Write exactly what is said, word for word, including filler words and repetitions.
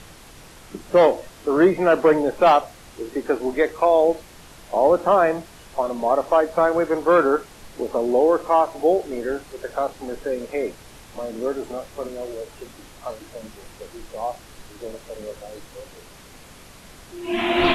So the reason I bring this up is because we'll get calls all the time on a modified sine wave inverter with a lower cost voltmeter with the customer saying, hey, my inverter's not putting out what it should be, one hundred twenty volts, but we thought it was only putting out ninety volts.